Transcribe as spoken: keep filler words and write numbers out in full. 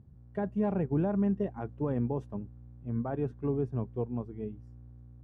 Katia regularmente actúa en Boston en varios clubes nocturnos gays.